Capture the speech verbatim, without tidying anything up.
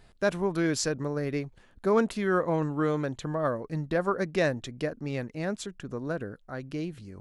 "That will do," said Milady. "Go into your own room, and tomorrow endeavor again to get me an answer to the letter I gave you."